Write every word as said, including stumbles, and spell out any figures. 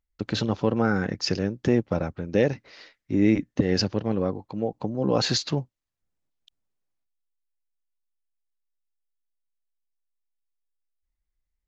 Creo que es una forma excelente para aprender y de esa forma lo hago. ¿Cómo, cómo lo haces tú?